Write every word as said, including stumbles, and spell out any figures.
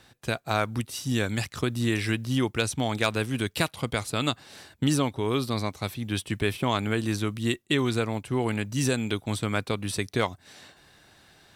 a abouti mercredi et jeudi au placement en garde à vue de quatre personnes mises en cause dans un trafic de stupéfiants à Noailles-les-Aubiers et aux alentours. Une dizaine de consommateurs du secteur